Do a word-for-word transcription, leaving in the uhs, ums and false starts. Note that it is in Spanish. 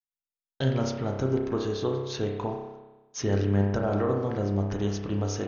En las plantas del proceso seco se alimentan al horno las materias primas secas.